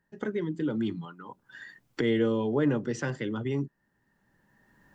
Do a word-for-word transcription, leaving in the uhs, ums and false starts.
es prácticamente lo mismo, ¿no? Pero bueno, pues Ángel, más bien